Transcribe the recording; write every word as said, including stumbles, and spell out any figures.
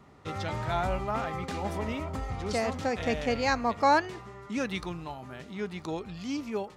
E Giancarla ai microfoni, giusto? Certo, chiacchieriamo eh, con... Io dico un nome, io dico Livio